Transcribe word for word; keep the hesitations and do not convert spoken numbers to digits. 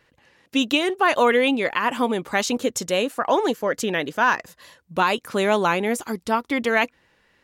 Begin by ordering your at-home impression kit today for only fourteen ninety-five. Byte clear aligners are doctor direct.